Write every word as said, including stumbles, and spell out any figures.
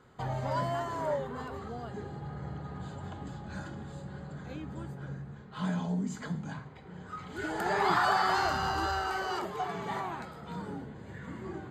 I always come back.